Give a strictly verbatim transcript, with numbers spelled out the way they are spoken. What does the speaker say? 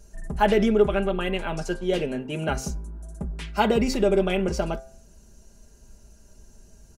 Haddadi merupakan pemain yang amat setia dengan timnas. Haddadi sudah bermain bersama